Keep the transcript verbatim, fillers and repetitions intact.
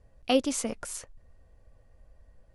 eighty-six,